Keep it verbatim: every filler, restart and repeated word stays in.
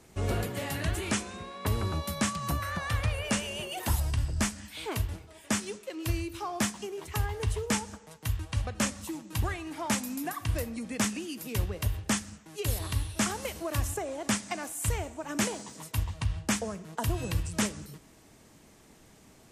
You can leave home anytime that you want, but don't you bring home nothing you didn't leave here with. Yeah, I meant what I said, and I said what I meant. Or in other words, baby,